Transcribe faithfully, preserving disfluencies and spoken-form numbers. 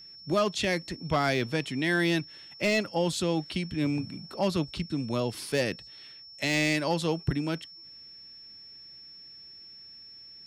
well checked by a veterinarian, and also keep them also keep them well fed, and also pretty much